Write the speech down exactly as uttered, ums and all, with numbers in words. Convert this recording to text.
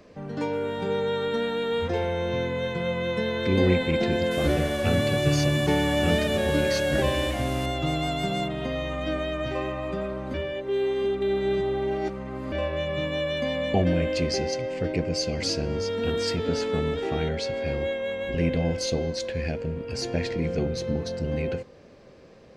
Glory be to the Father, and to the Son, and to the Holy Spirit. O my Jesus, forgive us our sins, and save us from the fires of hell. Lead all souls to heaven, especially those most in need of